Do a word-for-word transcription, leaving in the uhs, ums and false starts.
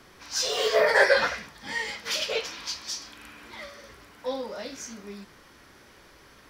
Oh, I see where you...